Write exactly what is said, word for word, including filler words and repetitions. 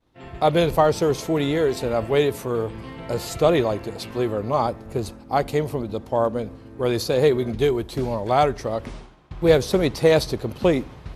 I've been in the fire service forty years, and I've waited for a study like this, believe it or not, because I came from a department where they say, hey, we can do it with two on a ladder truck. We have so many tasks to complete